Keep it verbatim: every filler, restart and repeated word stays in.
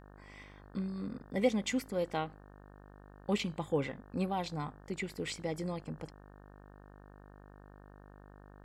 Наверное, чувство это очень похоже. Неважно, ты чувствуешь себя одиноким,